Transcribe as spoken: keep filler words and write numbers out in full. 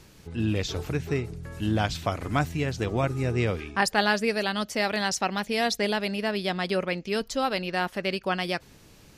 les ofrece las farmacias de guardia de hoy. Hasta las diez de la noche abren las farmacias de la avenida Villamayor veintiocho, avenida Federico Anaya